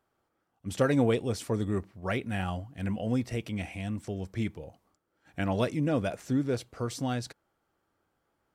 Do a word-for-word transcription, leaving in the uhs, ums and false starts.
I'm starting a waitlist for the group right now, and I'm only taking a handful of people. And I'll let you know that through this personalized